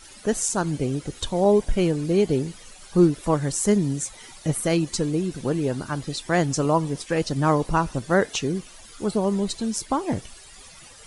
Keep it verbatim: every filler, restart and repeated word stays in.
This Sunday the tall, pale lady, who, for her sins, essayed to lead William and his friends along the straight and narrow path of virtue, was almost inspired.